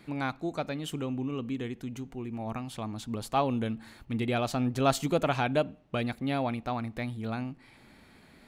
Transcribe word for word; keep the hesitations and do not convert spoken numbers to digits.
mengaku katanya sudah membunuh lebih dari tujuh puluh lima orang selama sebelas tahun dan menjadi alasan jelas juga terhadap banyaknya wanita-wanita yang hilang